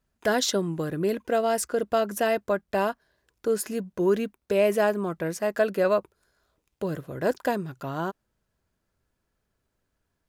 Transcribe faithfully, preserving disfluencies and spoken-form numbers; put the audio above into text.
धा शंबर मेल प्रवास करपाक जाय पडटा तसली बरी पेजाद मोटारसायकल घेवप परवडत काय म्हाका?